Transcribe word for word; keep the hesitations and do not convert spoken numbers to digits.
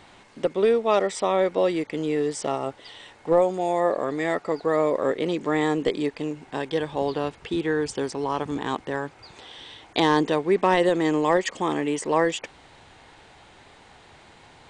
The blue water soluble, you can use uh, Growmore or Miracle-Gro or any brand that you can uh, get a hold of. Peters, there's a lot of them out there. And uh, we buy them in large quantities, large